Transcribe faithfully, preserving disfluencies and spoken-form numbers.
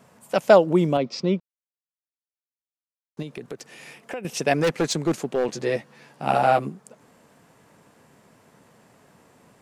I felt we might sneak. It, but credit to them, they played some good football today. Um,